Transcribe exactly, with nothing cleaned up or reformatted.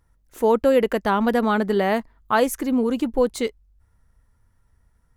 Photo எடுக்க தாமதமானதுல ice cream உருகி போச்சு.